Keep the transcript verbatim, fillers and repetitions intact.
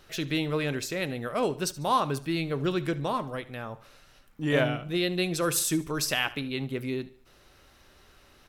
actually being really understanding, or, oh, this mom is being a really good mom right now. Yeah. And the endings are super sappy and give you